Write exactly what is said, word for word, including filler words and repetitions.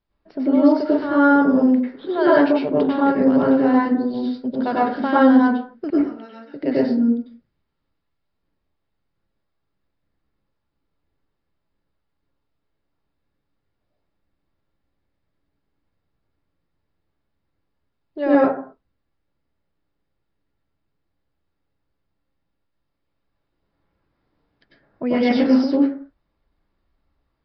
sind losgefahren und sind dann einfach spontan irgendwann gehalten, wo es uns gerade gefallen hat und haben danach gegessen. Ja. Oh ja, ich habe noch so